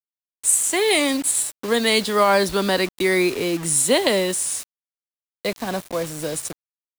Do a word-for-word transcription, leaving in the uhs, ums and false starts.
since Rene Girard's mimetic theory exists, it kind of forces us to